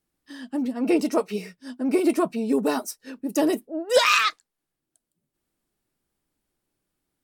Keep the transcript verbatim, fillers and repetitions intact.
I'm, I'm going to drop you. I'm going to drop you. You'll bounce. We've done it.